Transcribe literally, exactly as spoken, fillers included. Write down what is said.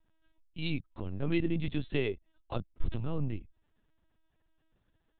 ఈ కొండ మీద నుంచి చూస్తే అద్భుతంగా ఉంది.